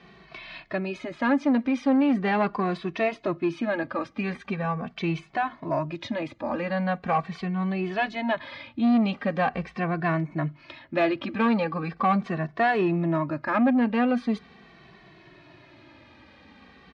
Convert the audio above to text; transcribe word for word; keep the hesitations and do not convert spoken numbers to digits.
Camille Saint-Saëns je napisao niz dela koja su često opisivana kao stilski veoma čista, logična, ispolirana, profesionalno izrađena i nikada ekstravagantna. Veliki broj njegovih koncerata i mnoga kamerna dela su